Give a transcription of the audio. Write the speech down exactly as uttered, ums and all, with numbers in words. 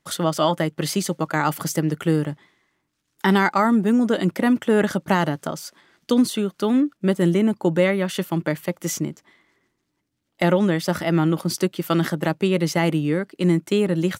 zoals altijd precies op elkaar afgestemde kleuren. Aan haar arm bungelde een crèmekleurige Prada-tas, ton sur ton, met een linnen colbertjasje van perfecte snit. Eronder zag Emma nog een stukje van een gedrapeerde zijden jurk in een tere lichtgroen